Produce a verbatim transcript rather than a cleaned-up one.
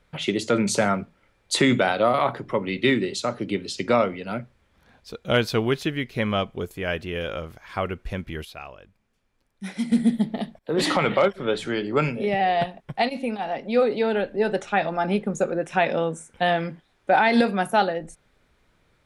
actually, this doesn't sound too bad. I, I could probably do this. I could give this a go, you know? So, all right, so which of you came up with the idea of how to pimp your salad? It was kind of both of us, really, wasn't it? Yeah, anything like that. You're you're the, you're the title man. He comes up with the titles. Um, but I love my salads.